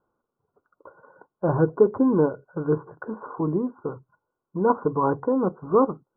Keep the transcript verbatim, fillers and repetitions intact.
Ahat akken ad as-tekkes tfulit neɣ tebɣa kan ad tẓer.